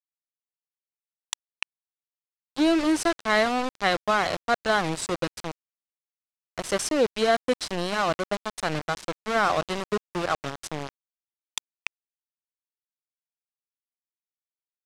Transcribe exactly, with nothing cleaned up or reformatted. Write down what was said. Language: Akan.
Jim nsa kae ho kaebo a efada nso beto. Esese obi afechini a ode bekata ne basebra a ode ne bekuru abonten.